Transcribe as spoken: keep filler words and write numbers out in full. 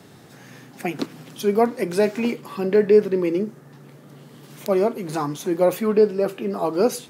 Fine. So we got exactly one hundred days remaining for your exam. So we got a few days left in August,